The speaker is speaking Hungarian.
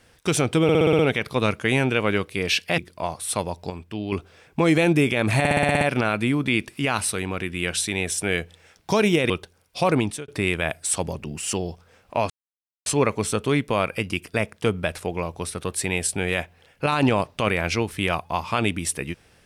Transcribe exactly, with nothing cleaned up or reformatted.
Köszöntöm Önöket, Kadarkai Endre vagyok, és egy a szavakon túl. Mai vendégem Hernádi Judit, Jászai Mari díjas színésznő. Karrierje volt harmincöt éve szabadúszó. A szórakoztatóipar egyik legtöbbet foglalkoztatott színésznője. Lánya, Tarján Zsófia, a Honey Beast együtt